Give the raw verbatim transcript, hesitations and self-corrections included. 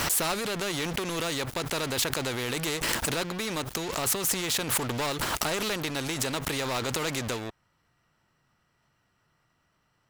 ಸಾವಿರದ ಎಂಟುನೂರ ಎಪ್ಪತ್ತರ ದಶಕದ ವೇಳೆಗೆ ರಗ್ಬಿ ಮತ್ತು ಅಸೋಸಿಯೇಷನ್ ಫುಟ್ಬಾಲ್ ಐರ್ಲೆಂಡಿನಲ್ಲಿ ಜನಪ್ರಿಯವಾಗತೊಡಗಿದ್ದವು.